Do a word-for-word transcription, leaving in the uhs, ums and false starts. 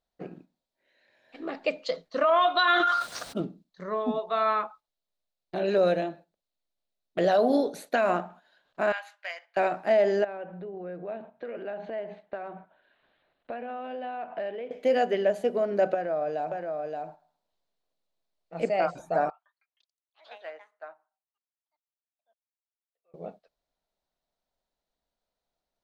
Ma che c'è? Trova, trova. Allora, la U sta, aspetta, è la due, quattro, la sesta parola, eh, lettera della seconda parola, parola. La e sesta. Basta. La sesta. quattro.